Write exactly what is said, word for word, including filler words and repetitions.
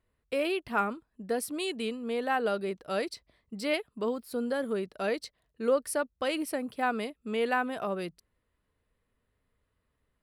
एहिठाम दशमी दिन मेला लगैत अछि जे बहुत सुन्दर होइत अछि, लोकसब पैघ संख्यामे मेलामे अबैत।